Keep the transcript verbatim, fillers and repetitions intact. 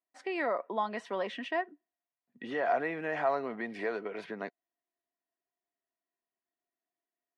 Ask your longest relationship? Yeah, I don't even know how long we've been together, but it's been like